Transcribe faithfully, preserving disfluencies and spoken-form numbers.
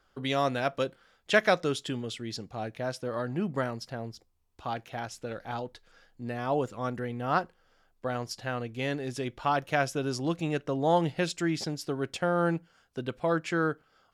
beyond that, but check out those two most recent podcasts. There are new Brownstown podcasts that are out now with Andre Knott. Brownstown, again, is a podcast that is looking at the long history since the return, the departure